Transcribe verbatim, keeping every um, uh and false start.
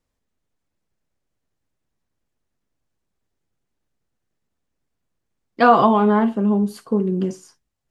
اه اه، انا عارفه الهوم سكولينج، يس.